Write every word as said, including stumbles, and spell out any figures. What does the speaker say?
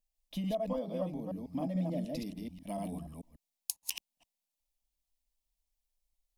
Kinde apoyo gi rabolo mane minyal tede rabolo.